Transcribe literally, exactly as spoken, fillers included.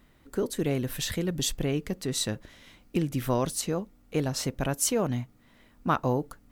culturele verschillen bespreken tussen il divorzio e la separazione, maar ook